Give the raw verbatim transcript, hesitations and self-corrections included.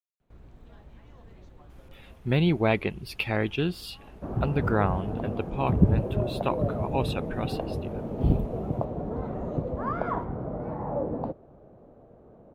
Many wagons, carriages, underground and departmental stock are also processed here.